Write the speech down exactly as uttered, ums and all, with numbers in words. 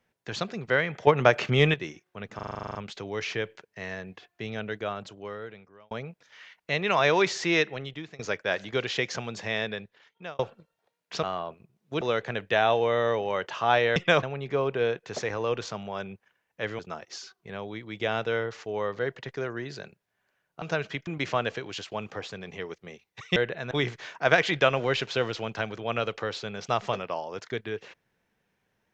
There's something very important about community when it comes to worship and being under God's word and growing. And you know, I always see it when you do things like that. You go to shake someone's hand, and you know, some um, people are kind of dour or tired. You know, and when you go to to say hello to someone, everyone's nice. You know, we we gather for a very particular reason. Sometimes people can be fun if it was just one person in here with me. And then we've I've actually done a worship service one time with one other person. It's not fun at all. It's good to